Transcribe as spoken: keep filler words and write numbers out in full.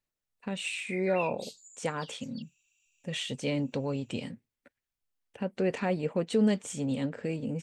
他需要家庭的时间多一点，他对他以后就那几年可以影